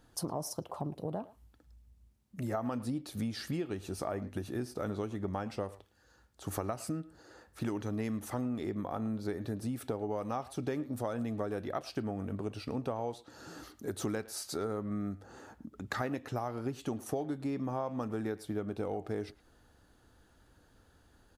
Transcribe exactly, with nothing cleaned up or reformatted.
zum Austritt kommt, oder? Ja, man sieht, wie schwierig es eigentlich ist, eine solche Gemeinschaft zu verlassen. Viele Unternehmen fangen eben an, sehr intensiv darüber nachzudenken, vor allen Dingen, weil ja die Abstimmungen im britischen Unterhaus zuletzt ähm, keine klare Richtung vorgegeben haben. Man will jetzt wieder mit der Europäischen